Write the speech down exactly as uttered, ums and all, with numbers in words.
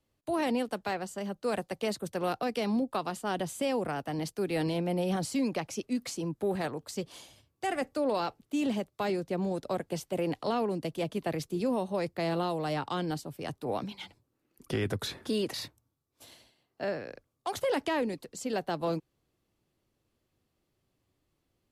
Puheen iltapäivässä ihan tuoretta keskustelua. Oikein mukava saada seuraa tänne studioon, niin ei mene ihan synkäksi yksin puheluksi. Tervetuloa Tilhet, Pajut ja muut -orkesterin lauluntekijä, kitaristi Juho Hoikka ja laulaja Anna-Sofia Tuominen. Kiitoksia. Kiitos. Ö, onko teillä käynyt sillä tavoin,